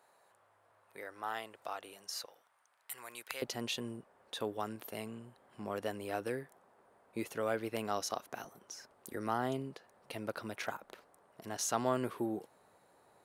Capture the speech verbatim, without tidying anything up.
We are mind, body, and soul. And when you pay attention to one thing more than the other, you throw everything else off balance. Your mind can become a trap. And as someone who